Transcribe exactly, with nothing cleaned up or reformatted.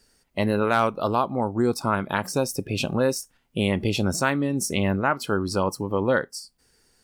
and it allowed a lot more real-time access to patient lists and patient assignments and laboratory results with alerts.